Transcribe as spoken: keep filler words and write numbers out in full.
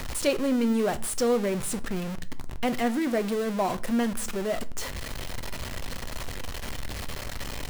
stately minuet still reigned supreme, and every regular ball commenced with it.